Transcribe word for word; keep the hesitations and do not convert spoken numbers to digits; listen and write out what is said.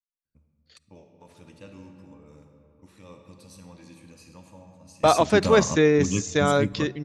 Bon, offrir des cadeaux pour, heu, offrir, heu, potentiellement des études à ses enfants, enfin c'est Bah, en c'est tout fait, ouais, un un c'est projet c'est un construit, qué quoi. une